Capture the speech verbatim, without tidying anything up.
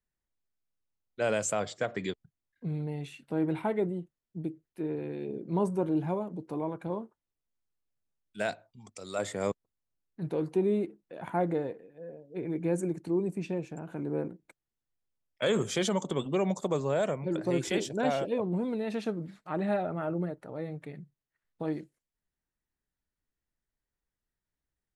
لا لا صعب، مش هتعرف تجيبها. ماشي. طيب الحاجة دي بت مصدر للهواء، بتطلع لك هواء؟ لا ما تطلعش هوا. انت قلت لي حاجة آه، جهاز الكتروني فيه شاشة، ها، خلي بالك. ايوه شاشه، ما كنت بكبرها ممكن تبقى صغيره، حلو. ممكن هي طيب ش... شاشه ماشي، فيها. ايوه، المهم ان هي شاشة بت- عليها معلومات او ايا كان. طيب